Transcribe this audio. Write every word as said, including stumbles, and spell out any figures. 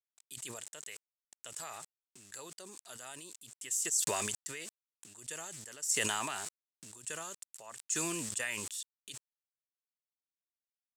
इति वर्तते, तथा गौतम अदानी इत्यस्य स्वामित्वे गुजरात् दलस्य नाम गुजरात् फॉर्च्यून् जायण्ट्स्